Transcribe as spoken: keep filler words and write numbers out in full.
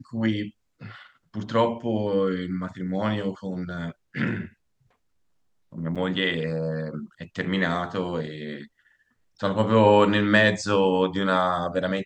in cui purtroppo il matrimonio con, eh, con mia moglie è, è terminato e sono proprio nel mezzo di una veramente